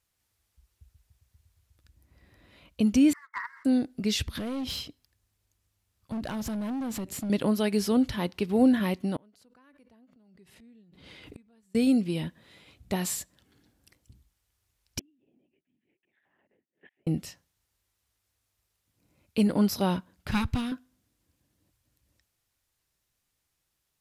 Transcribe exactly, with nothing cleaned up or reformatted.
In diesem Gespräch und Auseinandersetzen mit unserer Gesundheit, Gewohnheiten und sogar Gedanken und Gefühlen übersehen wir, dass sind in unserer Körper